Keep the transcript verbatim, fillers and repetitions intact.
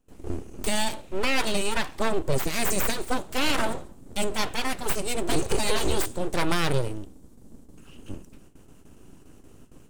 que Marley era cómplice, es decir, se enfocaron en tratar de conseguir veinte años contra Marley.